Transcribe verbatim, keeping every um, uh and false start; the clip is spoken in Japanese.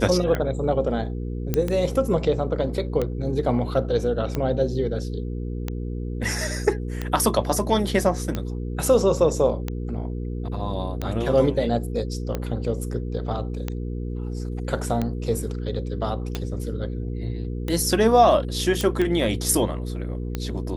そんなことない、そんなことない。全然一つの計算とかに結構何時間もかかったりするから、その間自由だし。あ、そっか、パソコンに計算させるのか。あ、そうそうそうそう。あの、ああ、なるほど、ね。キャドみたいなやつでちょっと環境を作って、バーって、拡散係数とか入れて、バーって計算するだけで。え、それは就職には行きそうなの？それは。仕事。